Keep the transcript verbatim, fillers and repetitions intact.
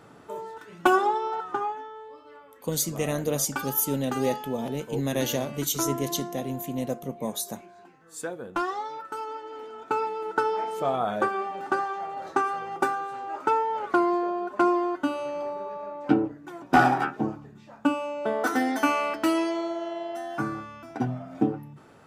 Considerando la situazione a lui attuale, il Maharaja decise di accettare infine la proposta. Seven. Five.